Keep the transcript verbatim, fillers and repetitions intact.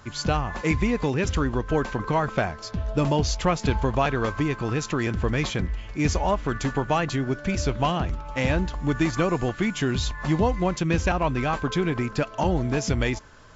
Stop. A vehicle history report from Carfax, the most trusted provider of vehicle history information, is offered to provide you with peace of mind. And with these notable features, you won't want to miss out on the opportunity to own this amazing